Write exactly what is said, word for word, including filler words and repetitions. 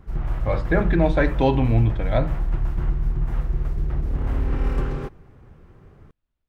Faz tempo que não sai todo mundo, tá ligado?